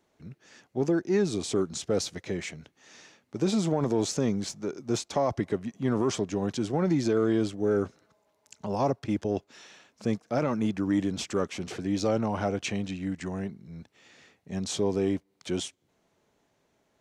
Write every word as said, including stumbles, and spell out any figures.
Well, there is a certain specification. But this is one of those things, the, this topic of universal joints is one of these areas where a lot of people think, I don't need to read instructions for these. I know how to change a U-joint. And, and so they just